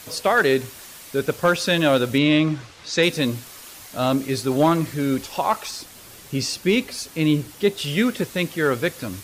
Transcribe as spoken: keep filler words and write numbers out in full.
started that the person or the being, Satan, um, is the one who talks, he speaks, and he gets you to think you're a victim.